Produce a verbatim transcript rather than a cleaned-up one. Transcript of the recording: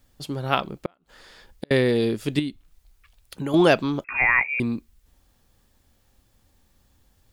som man har med børn. Øh, fordi nogle af dem har en